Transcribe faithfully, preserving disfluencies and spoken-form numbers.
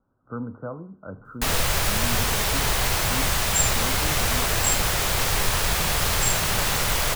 Vermicelli, a treat.